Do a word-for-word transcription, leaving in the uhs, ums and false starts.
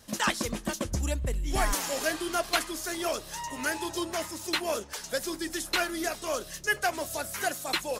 Deixa-me tratar por empelhar. Ué, correndo na paz do Senhor, comendo do nosso suor. Vês o desespero e a dor, nem tá-me a fazer favor.